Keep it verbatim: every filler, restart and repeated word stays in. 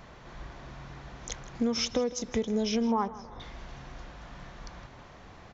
ну что теперь нажимать